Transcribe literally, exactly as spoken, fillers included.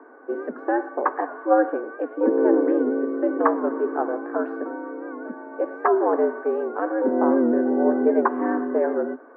Be successful at flirting if you can read the signals of the other person. If someone is being unresponsive or giving half their